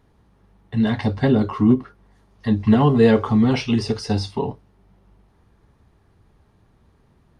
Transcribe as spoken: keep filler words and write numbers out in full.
an a cappella group, and now they are commercially successful.